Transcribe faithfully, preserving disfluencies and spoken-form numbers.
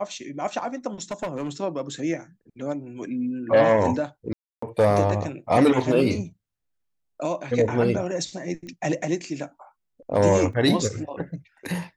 اعرفش ما اعرفش عارف انت مصطفى هو مصطفى ابو سريع اللي هو الم- الممثل اه ده ده ده بتاع كان كان عامل مغنيين بيغني اه عامله مغنيين اغنيه اسمها ايه دي؟ قال- قالت لي لا هو دي غريبة واصله